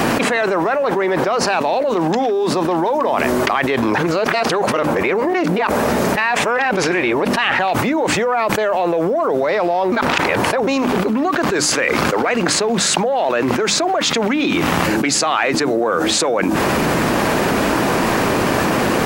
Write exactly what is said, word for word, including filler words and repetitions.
To be fair, the rental agreement does have all of the rules of the road on it. I didn't. Help you if you're out there on the waterway along. I mean, look at this thing. The writing's so small and there's so much to read. Besides, if it were so in